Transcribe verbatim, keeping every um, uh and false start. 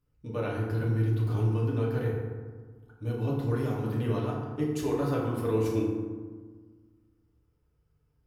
براہ کرم میری دکان بند نہ کریں۔ میں بہت تھوڑی آمدنی والا ایک چھوٹا سا گل فروش ہوں۔